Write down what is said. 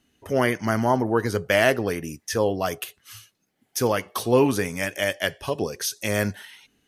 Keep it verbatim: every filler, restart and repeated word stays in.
point, my mom would work as a bag lady till like till like closing at, at, at Publix. And